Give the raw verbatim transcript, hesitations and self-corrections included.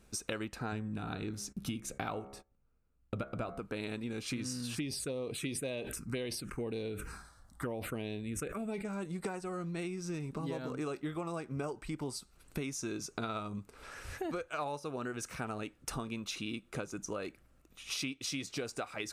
every time Knives geeks out about, about the band, you know, she's mm. she's so she's that very supportive girlfriend. He's like, oh my god, you guys are amazing, blah yeah. blah blah. You're like, you're going to like melt people's faces. Um but I also wonder if it's kind of like tongue-in-cheek because it's like she she's just a high